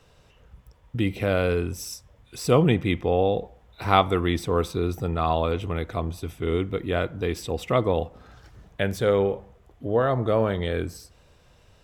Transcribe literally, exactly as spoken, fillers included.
because so many people have the resources, the knowledge when it comes to food, but yet they still struggle. And so where I'm going is